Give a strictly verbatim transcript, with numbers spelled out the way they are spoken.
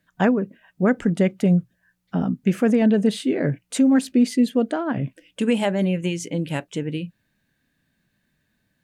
I would. We're predicting um, before the end of this year, two more species will die. Do we have any of these in captivity?